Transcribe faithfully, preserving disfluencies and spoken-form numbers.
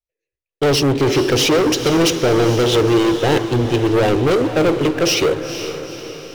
Les notificacions també es poden deshabilitar individualment per aplicació.